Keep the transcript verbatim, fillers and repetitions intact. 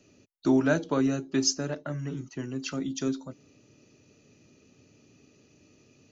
دولت باید بستر امن اینترنت را ایجاد کند.